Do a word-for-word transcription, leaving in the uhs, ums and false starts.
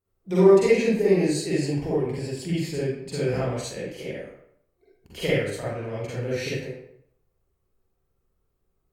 the rotation thing is, is important because it speaks to, to how much they care. Care is probably the wrong term. They're shifting.